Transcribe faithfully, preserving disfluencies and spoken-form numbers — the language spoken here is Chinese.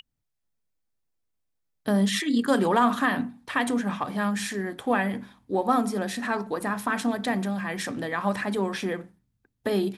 嗯，是一个流浪汉，他就是好像是突然我忘记了是他的国家发生了战争还是什么的，然后他就是被